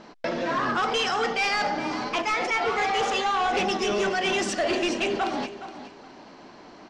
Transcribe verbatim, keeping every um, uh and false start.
Okay, Otep! Advance happy birthday sa'yo! Ginigigyo mo rin yung sarili mo.